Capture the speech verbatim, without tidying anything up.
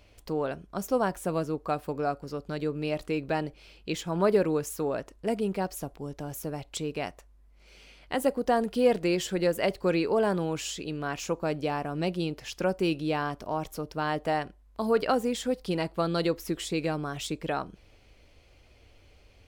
A szlovák szavazókkal foglalkozott nagyobb mértékben, és ha magyarul szólt, leginkább szapolta a szövetséget. Ezek után kérdés, hogy az egykori Olánós immár sokadjára megint stratégiát, arcot vált-e, ahogy az is, hogy kinek van nagyobb szüksége a másikra.